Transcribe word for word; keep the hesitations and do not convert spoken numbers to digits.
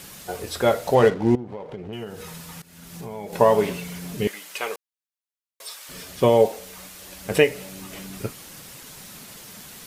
It's got quite a groove up in here. Oh, probably maybe ten. So I think